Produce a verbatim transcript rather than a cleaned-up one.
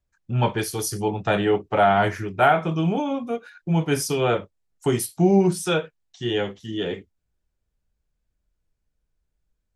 Uma pessoa se voluntariou para ajudar todo mundo, uma pessoa foi expulsa, que é o que é.